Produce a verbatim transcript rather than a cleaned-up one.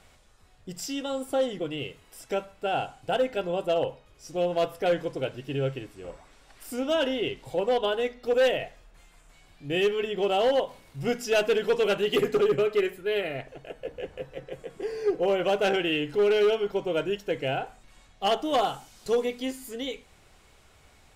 一番最後に使った誰かの技をそのまま使うことができるわけですよ。つまり、このまねっこで、ネームリゴナをぶち当てることができるというわけですね。おい、バタフリー、これを読むことができたか？あとは、攻撃室に